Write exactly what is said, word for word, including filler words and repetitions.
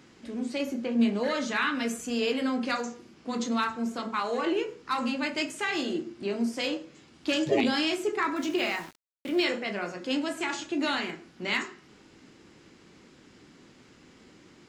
Eu não sei se terminou já, mas se ele não quer continuar com o Sampaoli, alguém vai ter que sair. E eu não sei quem que ganha esse cabo de guerra. Primeiro, Pedrosa, quem você acha que ganha, né?